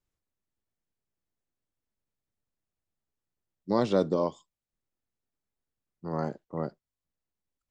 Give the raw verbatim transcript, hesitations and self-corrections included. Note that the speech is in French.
Moi, j'adore. Ouais, ouais.